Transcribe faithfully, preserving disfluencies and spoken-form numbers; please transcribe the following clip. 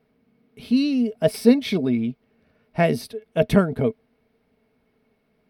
he essentially has a turncoat.